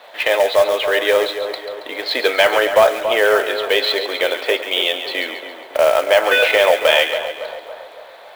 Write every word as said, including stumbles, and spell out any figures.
channels on those radios. You can see the memory button here is basically going to take me into uh, a memory channel bank.